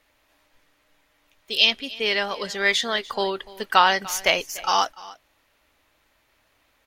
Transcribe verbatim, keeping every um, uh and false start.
The amphitheatre was originally called the Garden State Arts.